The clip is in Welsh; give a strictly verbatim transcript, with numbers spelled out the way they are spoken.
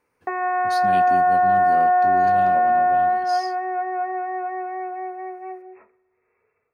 Os wneud i ddefnyddio dwy law yn ofalus.